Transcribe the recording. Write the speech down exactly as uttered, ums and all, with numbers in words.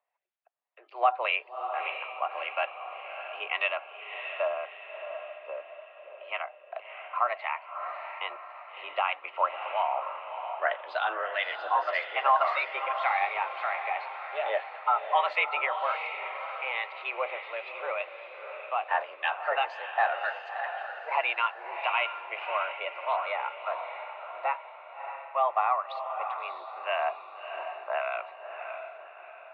luckily, I mean, not luckily, but he ended up, the, the, he had a, a heart attack, and he died before he hit the wall. Right, it was unrelated to the safety. And all the safety gear, sorry, yeah, I'm sorry, guys. Yeah. yeah. Um, all the safety gear worked, and he would have lived through it, but... Had he not previously had a heart attack. Had he not died before he hit the wall, yeah, but that twelve hours between the, the